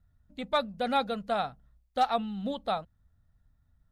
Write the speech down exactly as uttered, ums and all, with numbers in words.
ti pagdanaganta ta ammutang